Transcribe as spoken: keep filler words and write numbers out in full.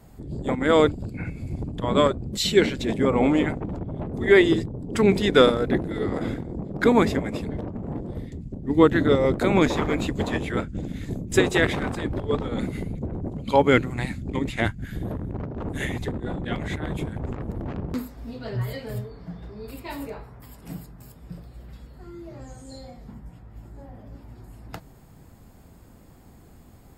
有没有找到切实解决农民不愿意种地的这个根本性问题呢？如果这个根本性问题不解决，再建设再多的高标准的农田，哎，这个粮食安全，你本来就能，你就干不了。